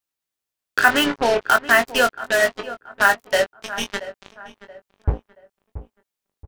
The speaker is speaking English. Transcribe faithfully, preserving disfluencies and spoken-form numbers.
Coming home, a passive observer, passive, passive, passive.